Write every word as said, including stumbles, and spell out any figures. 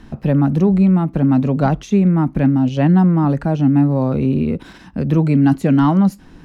prema drugima, prema drugačijima, prema ženama, ali kažem evo i drugim nacionalnostima.